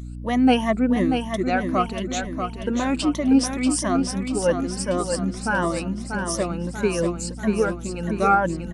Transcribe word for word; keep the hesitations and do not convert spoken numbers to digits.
When they had removed they had to their cottage, their cottage, the merchant and his three sons employed themselves in ploughing and sowing the fields and working in the garden.